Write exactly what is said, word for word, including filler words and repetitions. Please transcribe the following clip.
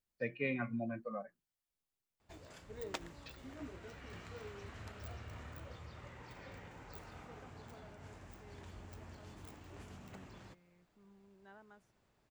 sé que en algún momento lo haré.